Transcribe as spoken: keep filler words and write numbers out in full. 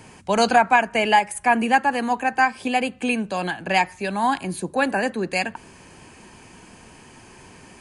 Por otra parte, la excandidata demócrata Hillary Clinton reaccionó en su cuenta de Twitter